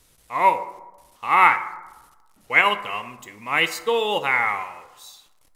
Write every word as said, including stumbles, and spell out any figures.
Oh, hi. Welcome to my schoolhouse.